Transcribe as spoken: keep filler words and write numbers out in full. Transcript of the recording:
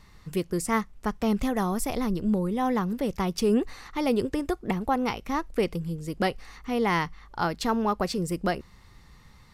việc từ xa và kèm theo đó sẽ là những mối lo lắng về tài chính hay là những tin tức đáng quan ngại khác về tình hình dịch bệnh hay là ở trong quá trình dịch bệnh.